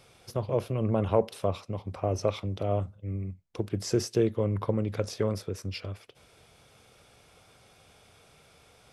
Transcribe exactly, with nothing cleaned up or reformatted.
ist noch offen und mein Hauptfach noch ein paar Sachen da in Publizistik und Kommunikationswissenschaft.